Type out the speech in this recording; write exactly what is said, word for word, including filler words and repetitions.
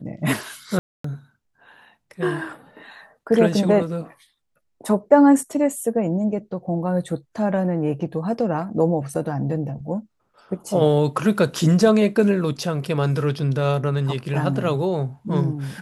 네. 그, 그래, 그런 근데 식으로도, 적당한 스트레스가 있는 게 또 건강에 좋다라는 얘기도 하더라. 너무 없어도 안 된다고. 그치? 어, 그러니까 긴장의 끈을 놓지 않게 만들어준다라는 얘기를 적당히. 하더라고. 어, 음,